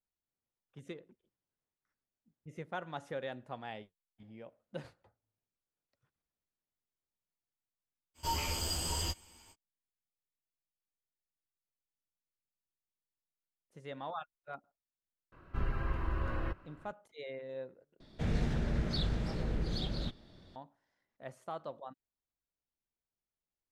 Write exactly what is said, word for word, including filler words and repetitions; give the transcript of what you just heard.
Chi si, chi si ferma si orienta meglio. Sì, sì, ma guarda, infatti eh, no? È stato quando